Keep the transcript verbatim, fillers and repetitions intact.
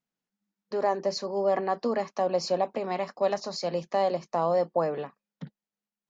Durante su gubernatura estableció la primera escuela socialista del estado de Puebla.